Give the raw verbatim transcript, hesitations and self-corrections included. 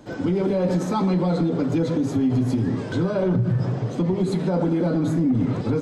Вы являетесь самой важной поддержкой своих детей. Желаю, чтобы вы всегда были рядом с ними.